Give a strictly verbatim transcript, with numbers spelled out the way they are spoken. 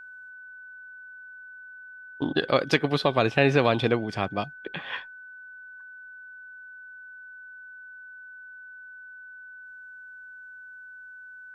嗯呃，这个不算吧，现在是完全的午餐吧？